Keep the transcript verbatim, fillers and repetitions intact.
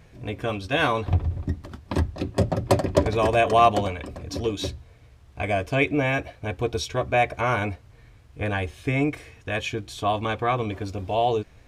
and it comes down, there's all that wobble in it. It's loose. I gotta tighten that, and I put the strut back on, and I think that should solve my problem, because the ball is